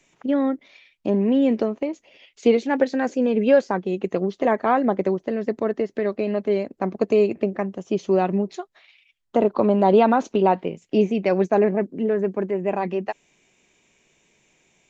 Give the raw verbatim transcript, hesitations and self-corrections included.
en mí. Entonces, si eres una persona así nerviosa, que, que te guste la calma, que te gusten los deportes, pero que no te, tampoco te, te encanta así sudar mucho, te recomendaría más Pilates. Y si te gustan los, re- los deportes de raqueta,